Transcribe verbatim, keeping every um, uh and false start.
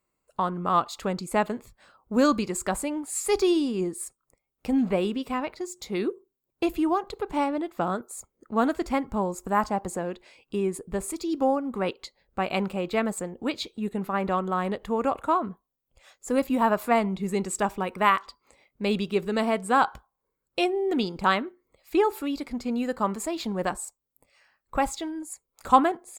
On March twenty-seventh, we'll be discussing cities. Can they be characters too? If you want to prepare in advance, one of the tentpoles for that episode is The City Born Great by N K Jemisin, which you can find online at tor dot com. So if you have a friend who's into stuff like that, maybe give them a heads up. In the meantime, feel free to continue the conversation with us. Questions, comments,